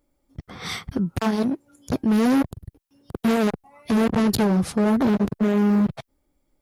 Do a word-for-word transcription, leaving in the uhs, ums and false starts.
But it may not be able to afford a